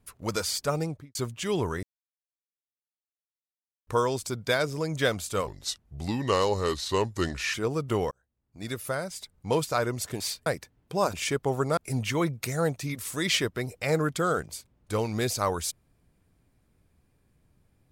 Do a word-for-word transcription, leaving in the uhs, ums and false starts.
with a stunning piece of jewelry, pearls to dazzling gemstones. Blue Nile has something she'll adore. Need it fast? Most items can site, plus ship overnight. Enjoy guaranteed free shipping and returns. Don't miss our